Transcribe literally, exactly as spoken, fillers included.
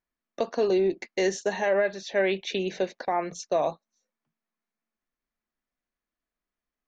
Buccleuch is the hereditary chief of Clan Scott.